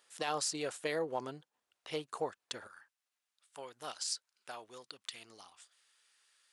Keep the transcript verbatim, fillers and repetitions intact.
If thou see a fair woman, pay court to her, for thus thou wilt obtain love.